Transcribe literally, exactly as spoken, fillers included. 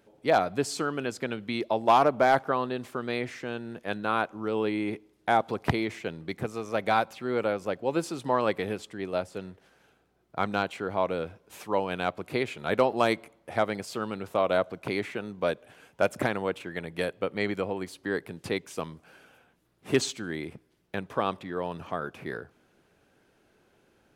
Yeah, this sermon is going to be a lot of background information and not really application, because as I got through it, I was like, well, this is more like a history lesson. I'm not sure how to throw in application. I don't like having a sermon without application, but that's kind of what you're going to get. But maybe the Holy Spirit can take some history and prompt your own heart here.